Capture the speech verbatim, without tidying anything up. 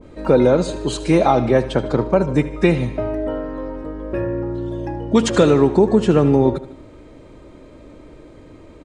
Colours उसके आज्ञा चक्र पर दिखते हैं। कुछ कलरों को कुछ रंगों